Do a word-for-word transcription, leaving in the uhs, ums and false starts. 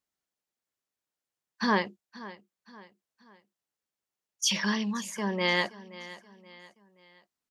はい。違いますよね。